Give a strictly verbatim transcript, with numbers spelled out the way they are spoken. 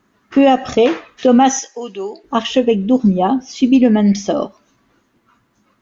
Peu après, Thomas Odo, archevêque d'Ourmiah, subit le même sort.